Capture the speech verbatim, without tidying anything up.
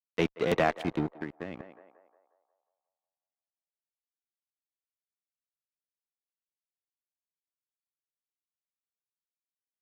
They did actually do three things.